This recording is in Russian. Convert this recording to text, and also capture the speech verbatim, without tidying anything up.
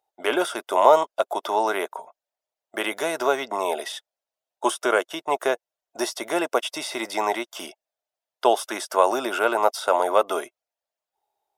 Белесый туман окутывал реку. Берега едва виднелись. Кусты ракитника достигали почти середины реки. Толстые стволы лежали над самой водой.